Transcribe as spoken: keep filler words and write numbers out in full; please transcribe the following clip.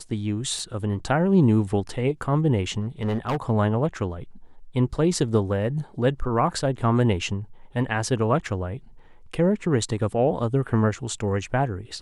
the use of an entirely new voltaic combination in an alkaline electrolyte. In place of the lead, lead peroxide combination, and acid electrolyte, characteristic of all other commercial storage batteries.